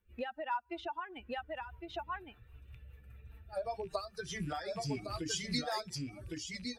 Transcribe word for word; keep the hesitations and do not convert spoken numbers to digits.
या फिर आपके शौहर ने या फिर आपके शौहर ने मुल्तान तशरीफ लाई थी तो शीदी लाई थी तो शीदी